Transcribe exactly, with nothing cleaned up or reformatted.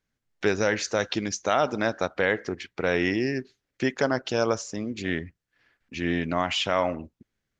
Apesar de estar aqui no estado, né? Tá perto de para ir, fica naquela assim de, de não achar um.